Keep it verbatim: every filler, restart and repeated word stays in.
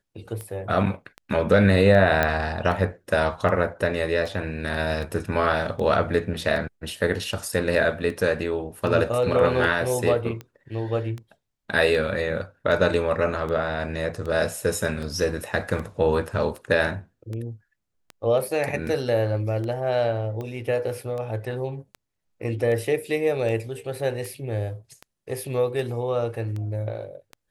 القصة يعني. أم- موضوع إن هي راحت قارة تانية دي عشان تتمرن، وقابلت مش مش فاكر الشخصية اللي هي قابلتها دي، وفضلت اه اللي هو تتمرن نو معاها نو السيف. بادي نو بادي. أيوه أيوه، فضل يمرنها بقى إن هي تبقى أساسا، وإزاي تتحكم في قوتها وبتاع. هو اصلا الحتة كان اللي لما قال لها قولي تلات اسماء وهاتلهم، انت شايف ليه هي ما قالتلوش مثلا اسم اسم راجل هو كان